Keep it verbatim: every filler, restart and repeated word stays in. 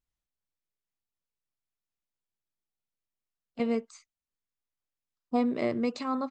Evet. Hem e, mekana